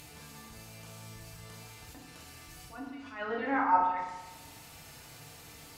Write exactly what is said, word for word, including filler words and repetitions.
Once we piloted our object,